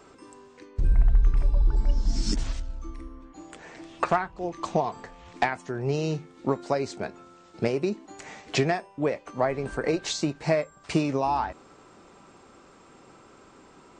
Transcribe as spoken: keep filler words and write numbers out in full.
Crackle clunk after knee replacement. Maybe? Jeanette Wick, writing for H C P Live.